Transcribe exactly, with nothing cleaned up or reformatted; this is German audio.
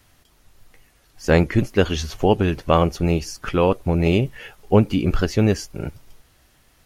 Sein künstlerisches Vorbild waren zunächst Claude Monet und die Impressionisten.